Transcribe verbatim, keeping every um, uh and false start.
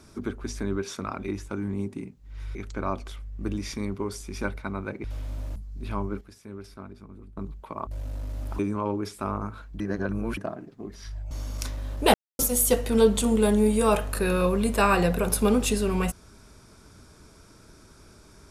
per questioni personali, gli Stati Uniti, che peraltro bellissimi posti sia al Canada che, diciamo, per questioni personali sono tornato qua. E di nuovo questa idea che al nuovo Italia forse. Beh, se sia più una giungla a New York o l'Italia, però insomma non ci sono mai